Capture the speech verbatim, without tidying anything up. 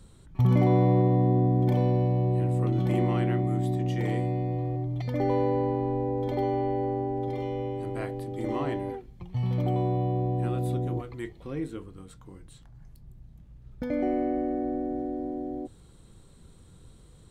And from the B minor it moves to G. And back to B minor. Now let's look at what Mick plays over those chords.